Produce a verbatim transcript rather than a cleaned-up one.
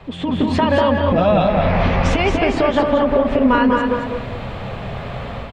O surto de sarampo. Ah. Seis pessoas já foram confirmadas.